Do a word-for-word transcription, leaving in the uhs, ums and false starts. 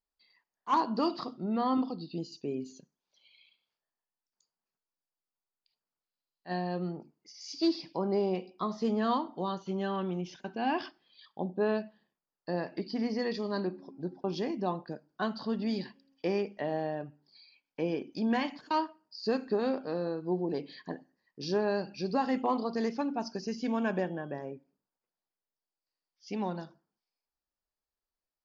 à d'autres membres du TwinSpace. Euh, si on est enseignant ou enseignant administrateur, on peut euh, utiliser le journal de, pro de projet, donc introduire et, euh, et y mettre ce que euh, vous voulez. Alors, je, je dois répondre au téléphone parce que c'est Simona Bernabei. Simona.